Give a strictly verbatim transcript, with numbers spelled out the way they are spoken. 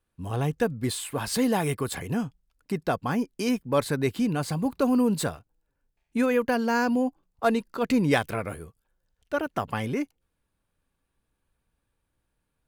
मलाई त विश्वासै लागेको छैन कि तपाईँ एक वर्षदेखि नसामुक्त हुनुहुन्छ! यो एउटा लामो अनि कठिन यात्रा रह्यो, तर तपाईँले